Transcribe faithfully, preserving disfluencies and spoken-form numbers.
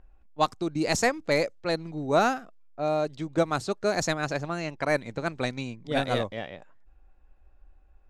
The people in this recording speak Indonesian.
waktu di S M P plan gua uh, juga masuk ke S M A S M A yang keren, itu kan planning. Iya, iya, iya.